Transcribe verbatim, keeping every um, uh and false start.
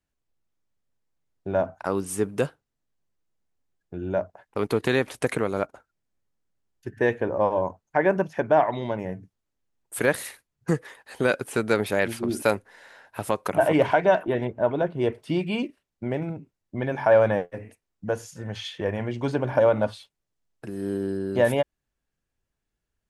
لا. او الزبدة؟ لا. طب انت قلت لي هي بتتاكل ولا لا؟ بتتاكل، اه، حاجة انت بتحبها عموما يعني. فراخ؟ لا تصدق مش عارف، طب استنى. هفكر لا، هي هفكر. حاجة يعني اقول لك هي بتيجي من من الحيوانات، بس مش يعني مش جزء من الحيوان نفسه. ال... يعني.